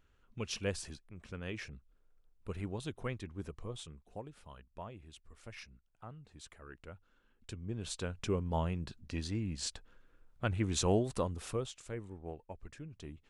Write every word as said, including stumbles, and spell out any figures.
much less his inclination, but he was acquainted with a person qualified by his profession and his character to minister to a mind diseased, and he resolved on the first favourable opportunity